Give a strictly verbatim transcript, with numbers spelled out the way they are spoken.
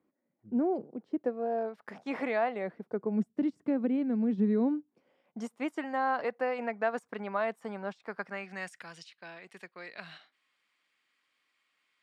Ну, учитывая, в каких реалиях и в каком историческое время мы живем, действительно, это иногда воспринимается немножечко как наивная сказочка. И ты такой... Ах.